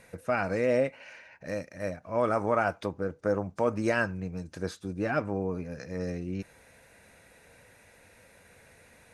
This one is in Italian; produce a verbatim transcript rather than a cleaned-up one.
fare è, eh, eh, ho lavorato per, per un po' di anni mentre studiavo eh,